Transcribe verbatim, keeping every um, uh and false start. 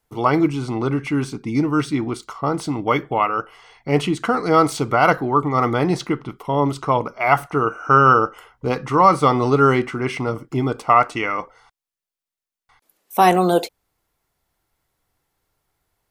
of Languages and Literatures at the University of Wisconsin-Whitewater, and she's currently on sabbatical working on a manuscript of poems called After Her that draws on the literary tradition of imitatio. Final note.